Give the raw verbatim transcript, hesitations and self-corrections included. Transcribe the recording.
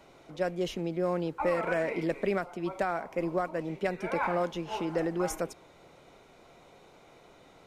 Già dieci milioni per la prima attività che riguarda gli impianti tecnologici delle due stazioni.